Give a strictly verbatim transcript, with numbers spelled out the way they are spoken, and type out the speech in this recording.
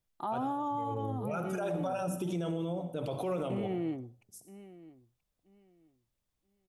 あの、ワークライフバランス的なもの、やっぱコロナうも、ん。うん。うん。うん。